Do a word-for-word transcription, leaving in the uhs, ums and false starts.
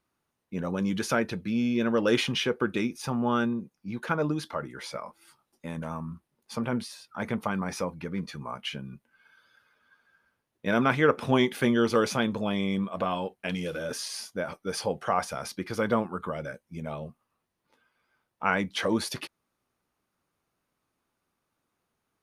You know, when you decide to be in a relationship or date someone, you kind of lose part of yourself. And um, sometimes I can find myself giving too much. And and I'm not here to point fingers or assign blame about any of this, that this whole process, because I don't regret it. You know, I chose to